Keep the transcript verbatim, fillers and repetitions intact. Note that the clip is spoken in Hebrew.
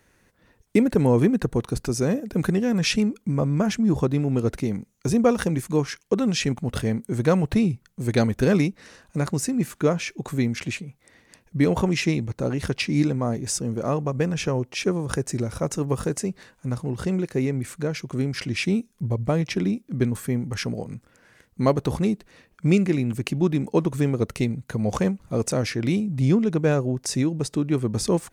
אם אתם אוהבים את הפודקאסט הזה, אתם כנראה אנשים ממש מיוחדים ומרתקים. אז אם בא לכם לפגוש עוד אנשים כמותכם, וגם אותי, וגם את רלי, אנחנו עושים מפגש עוקבים שלישי. ביום חמישי, בתאריך התשיעי למאי עשרים וארבע, בין השעות שבע וחצי לאחת עשרה וחצי, אנחנו הולכים לקיים מפגש עוקבים שלישי בבית שלי בנופים בשומרון. מה בתוכנית? מינגלין וכיבוד עם עוד עוקבים מרתקים כמוכם, הרצאה שלי, דיון לגבי הערוץ, ציור בסטודיו ובסוף